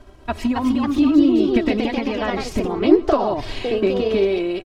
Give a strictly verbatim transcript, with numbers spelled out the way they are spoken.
Vicky, que tenía que llegar este momento en que